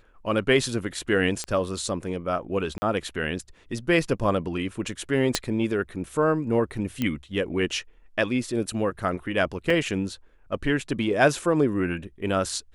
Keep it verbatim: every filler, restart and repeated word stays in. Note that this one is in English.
on a basis of experience tells us something about what is not experienced, is based upon a belief which experience can neither confirm nor confute, yet which, at least in its more concrete applications, appears to be as firmly rooted in us